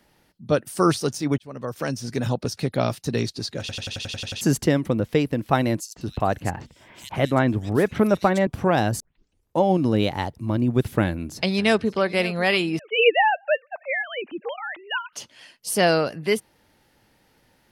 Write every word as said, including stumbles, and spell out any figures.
But first, let's see which one of our friends is going to help us kick off today's discussion. This is Tim from the Faith and Finances podcast. Headlines ripped from the finance press only at Money with Friends. And you know people are getting ready. You see that, but apparently people are not. So this